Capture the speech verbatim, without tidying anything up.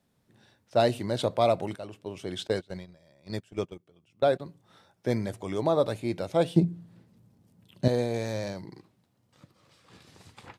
Θα έχει μέσα πάρα πολύ καλούς ποδοσφαιριστές. Δεν είναι, είναι υψηλό το επίπεδο της Brighton. Δεν είναι εύκολη ομάδα. Ταχύτητα θα έχει. Ε,